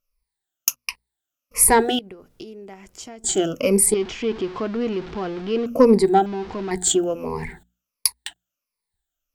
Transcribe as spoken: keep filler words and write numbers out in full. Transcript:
Samidoh, Indah, Churchill, MCA Tricky kod Willy Paul gin kuom jomamoko machiwo mor.